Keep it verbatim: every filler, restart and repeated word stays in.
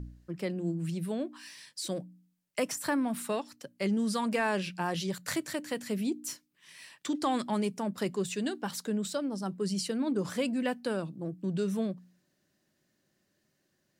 dans lesquelles nous vivons sont extrêmement fortes. Elles nous engagent à agir très, très, très, très vite, tout en, en étant précautionneux parce que nous sommes dans un positionnement de régulateur. Donc, nous devons